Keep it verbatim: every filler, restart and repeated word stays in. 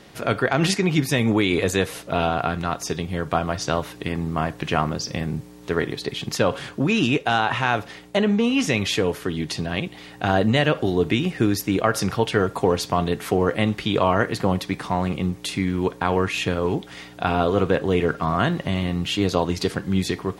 I'm just going to keep saying we as if uh, I'm not sitting here by myself in my pajamas in the radio station. So we uh, have an amazing show for you tonight. Uh, Neda Ulaby, who's the arts and culture correspondent for N P R, is going to be calling into our show uh, a little bit later on, and she has all these different music re-